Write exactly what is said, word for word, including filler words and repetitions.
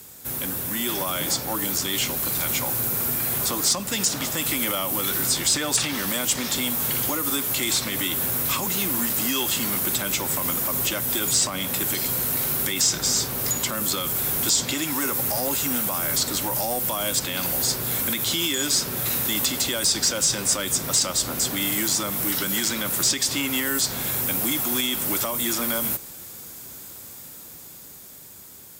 and realize organizational potential. So some things to be thinking about, whether it's your sales team, your management team, whatever the case may be. How do you reveal human potential from an objective scientific basis in terms of just getting rid of all human bias, because we're all biased animals. And the key is the T T I Success Insights assessments. We use them, we've been using them for sixteen years, and we believe without using them,